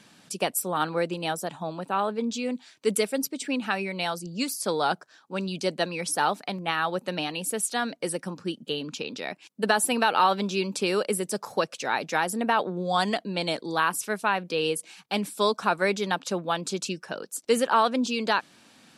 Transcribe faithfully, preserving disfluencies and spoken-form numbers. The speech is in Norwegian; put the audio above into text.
to get salon-worthy nails at home with Olive and June, the difference between how your nails used to look when you did them yourself and now with the Mani system is a complete game changer. The best thing about Olive and June too is it's a quick dry. Dries in about one minute, lasts for five days, and full coverage in up to one to two coats. Visit olive and june dot com.